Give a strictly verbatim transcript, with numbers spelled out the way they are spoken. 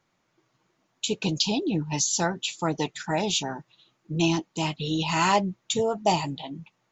To continue his search for the treasure meant that he had to abandon